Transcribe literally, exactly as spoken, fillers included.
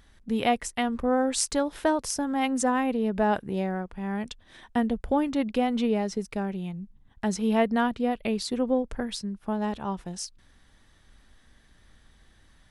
The ex-emperor still felt some anxiety about the heir apparent, and appointed Genji as his guardian, as he had not yet a suitable person for that office.